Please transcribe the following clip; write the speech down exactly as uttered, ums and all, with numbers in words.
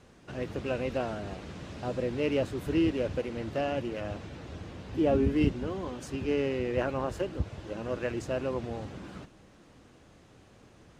a este planeta a aprender y a sufrir y a experimentar y a, y a vivir, ¿no? Así que déjanos hacerlo, déjanos realizarlo como,